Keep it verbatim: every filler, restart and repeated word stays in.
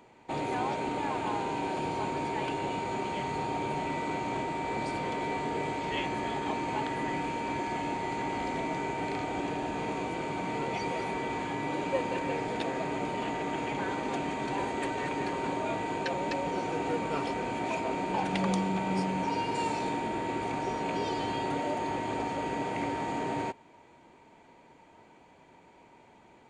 แล้วเนี่ยเขาจะใช้เรียนเอาไปใช้